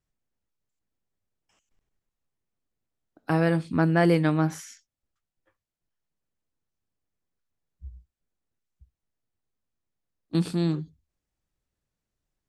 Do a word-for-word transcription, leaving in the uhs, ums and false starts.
A ver, mandale nomás. Ujú.